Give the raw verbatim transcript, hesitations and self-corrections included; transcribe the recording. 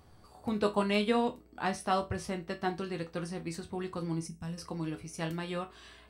Junto con ello ha estado presente tanto el director de Servicios Públicos Municipales como el oficial mayor,